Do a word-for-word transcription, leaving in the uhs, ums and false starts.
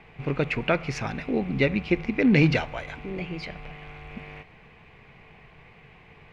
का छोटा किसान है वो जैविक खेती पे नहीं जा पाया नहीं जा पाया